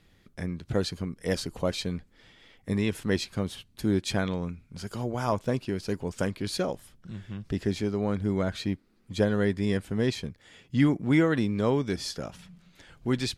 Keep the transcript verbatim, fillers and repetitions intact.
and the person come ask a question, and the information comes through the channel, and it's like, oh, wow, thank you. It's like, well, thank yourself, mm-hmm. because you're the one who actually generated the information. You, we already know this stuff. We're just